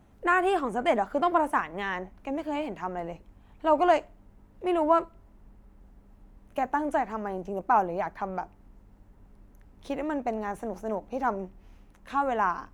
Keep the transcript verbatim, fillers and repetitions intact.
หน้าที่ของสเตทอะคือต้องประสานงานแกไม่เคยให้เห็นทำอะไรเลยเราก็เลยไม่รู้ว่าแกตั้งใจทำมาจริงๆหรือเปล่าหรืออยากทำแบบคิดว่ามันเป็นงานสนุกๆที่ทำเข้าเวลา